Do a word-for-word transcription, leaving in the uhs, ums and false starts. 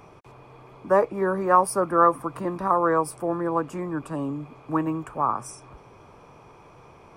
That year he also drove for Ken Tyrrell's Formula Junior team, winning twice.